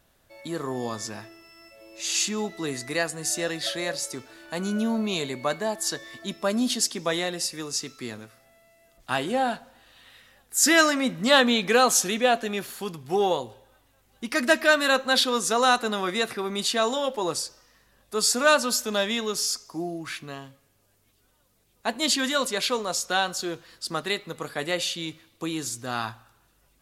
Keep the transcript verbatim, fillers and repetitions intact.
и роза. Щуплые, с грязной серой шерстью, они не умели бодаться и панически боялись велосипедов. А я целыми днями играл с ребятами в футбол. И когда камера от нашего залатанного ветхого мяча лопалась, то сразу становилось скучно. От нечего делать я шел на станцию смотреть на проходящие поезда.